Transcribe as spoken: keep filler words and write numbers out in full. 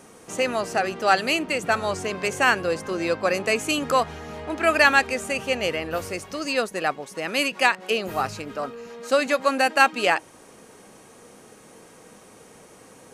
Hacemos habitualmente, estamos empezando Estudio cuarenta y cinco, un programa que se genera en los estudios de La Voz de América en Washington. Soy Yoconda Tapia.